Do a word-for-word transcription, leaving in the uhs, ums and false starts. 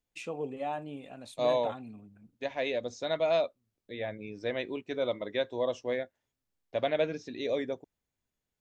شغل يعني انا سمعت اه عنه يعني. دي حقيقة. بس انا بقى يعني زي ما يقول كده لما رجعت ورا شوية، طب انا بدرس الاي اي ده